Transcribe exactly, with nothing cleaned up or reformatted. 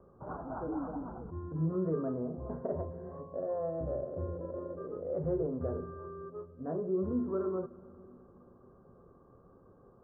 ನಿಮ್ಮದೇ ಮನೆ. ಹೇಳಿ ಅಂಕಲ್, ನನಗೆ ಇಂಗ್ಲೀಷ್ ಬರೋದು